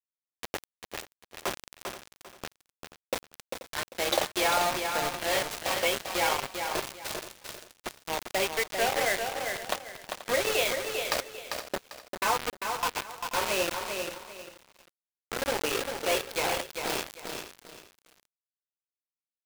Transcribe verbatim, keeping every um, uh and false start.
Take y'all, y'all, let's take y'all. My favorite color. Red. I mean, I mean, really, take y'all.